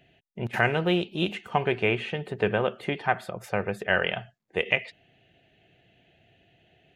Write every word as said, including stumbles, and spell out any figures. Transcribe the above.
Internally, each congregation to develop two types of service area, the ex